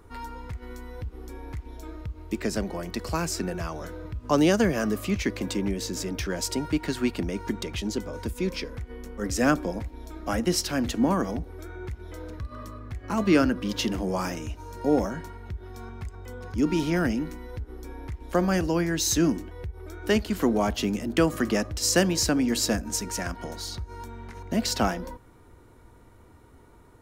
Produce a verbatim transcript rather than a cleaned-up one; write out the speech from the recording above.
because I'm going to class in an hour. On the other hand, the future continuous is interesting because we can make predictions about the future. For example, by this time tomorrow, I'll be on a beach in Hawaii, or you'll be hearing from my lawyer soon. Thank you for watching, and don't forget to send me some of your sentence examples. Next time.